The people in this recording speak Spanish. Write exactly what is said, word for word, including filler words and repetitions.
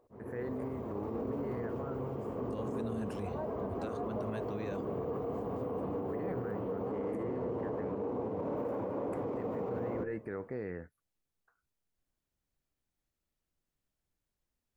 Feli, todo bien, hermano. Todo fino, Henry. ¿Cómo estás? Cuéntame de tu vida. Todo bien, manito. Aquí ya tengo un tiempito libre y creo que